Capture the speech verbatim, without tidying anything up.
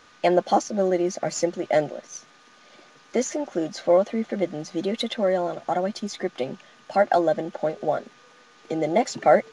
and the possibilities are simply endless. This concludes four oh three Forbidden's video tutorial on AutoIT scripting, part eleven point one. In the next part,